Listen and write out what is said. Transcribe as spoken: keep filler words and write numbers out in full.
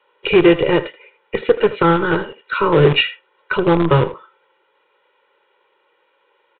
located at Isipazana College, Colombo.